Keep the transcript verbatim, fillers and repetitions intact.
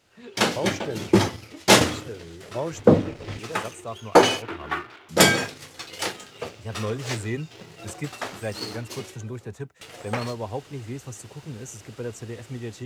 Baustelle. Baustelle. Baustelle. Jeder Satz darf nur ein Wort haben. Ich habe neulich gesehen, es gibt, vielleicht ganz kurz zwischendurch der Tipp, wenn man mal überhaupt nicht weiß, was zu gucken ist, es gibt bei der Z D F-Mediathek